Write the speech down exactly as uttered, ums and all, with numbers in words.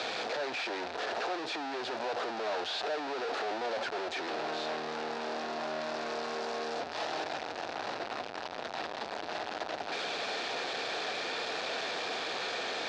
Casey, twenty-two years of rock and roll. Stay with it for another twenty-two years.